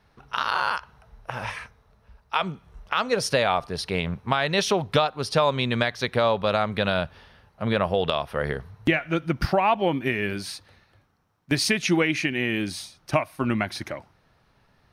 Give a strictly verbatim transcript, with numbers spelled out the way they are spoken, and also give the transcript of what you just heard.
Uh, I'm I'm gonna stay off this game. My initial gut was telling me New Mexico, but I'm gonna I'm gonna hold off right here. Yeah, the the problem is the situation is tough for New Mexico.